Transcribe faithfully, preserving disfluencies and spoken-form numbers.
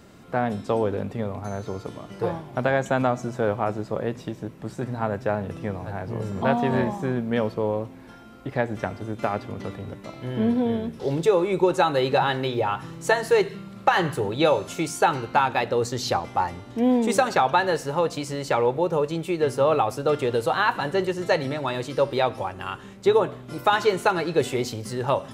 当然你周围的人听得懂他在说什么。对。那大概三到四岁的话是说，哎，其实不是他的家人也听得懂他在说什么，那、嗯、其实是没有说。一开始讲就是大家全部都听得懂，嗯哼，我们就有遇过这样的一个案例啊，三岁半左右去上的大概都是小班，嗯，去上小班的时候，其实小萝卜头进去的时候，老师都觉得说啊，反正就是在里面玩游戏都不要管啊，结果你发现上了一个学期之后。